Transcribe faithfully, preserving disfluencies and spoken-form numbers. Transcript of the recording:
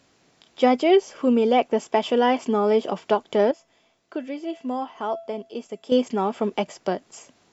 judges who may lack the specialised knowledge of doctors could receive more help than is the case now from experts